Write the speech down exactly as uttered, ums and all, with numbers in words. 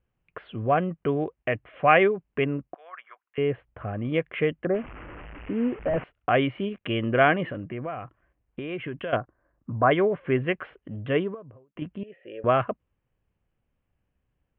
six one two eight five pin code युक्ते स्थानीयक्षेत्रे E S I सी केन्द्राणि सन्ति वा येषु च बायोफिसिक्स् जैवभौतिकी सेवाः